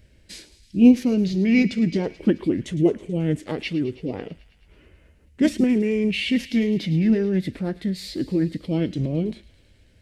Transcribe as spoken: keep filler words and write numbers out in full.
Law firms need to adapt quickly to what clients actually require. This may mean shifting to new areas of practice according to client demand,